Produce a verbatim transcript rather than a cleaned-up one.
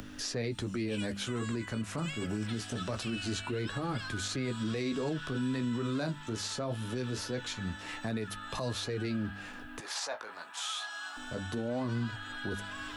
Say to be inexorably confronted with Mister Butteridge's great heart, to see it laid open in relentless self-vivisection and its pulsating decepiments, adorned with